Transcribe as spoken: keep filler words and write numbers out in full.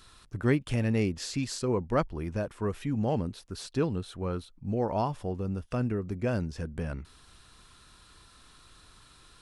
The great cannonade ceased so abruptly that for a few moments the stillness was more awful than the thunder of the guns had been.